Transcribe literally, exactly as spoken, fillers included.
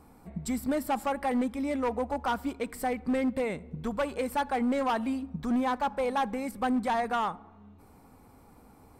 जिसमें सफर करने के लिए लोगों को काफी एक्साइटमेंट है। दुबई ऐसा करने वाली दुनिया का पहला देश बन जाएगा।